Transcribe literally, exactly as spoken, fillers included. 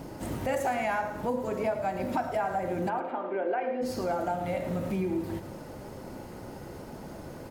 သက်ဆိုင်ရာပုဂ္ဂိုလ်တယောက်ကနေဖတ်ပြလိုက်လို့နောက်ထောင်ပြီးတော့လိုက်ရွတ်ဆိုတာတော့လည်းမပြီးဘူး